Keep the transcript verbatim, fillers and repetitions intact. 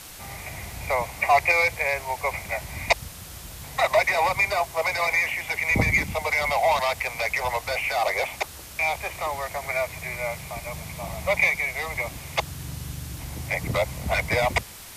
So I'll do it and we'll go from there. All right, bud, yeah, let me know. Let me know any issues. If you need me to get somebody on the horn, I can uh, give them a best shot, I guess. Yeah, if this don't work, I'm going to have to do that. Find out what's going on. Okay, good. Here we go. Thank you, bud. All right, yeah.